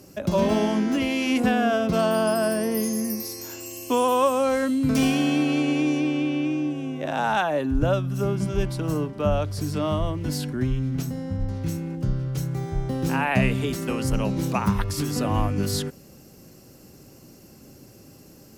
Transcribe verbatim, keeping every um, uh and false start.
I only have eyes for me. I love those little boxes on the screen. I hate those little boxes on the screen.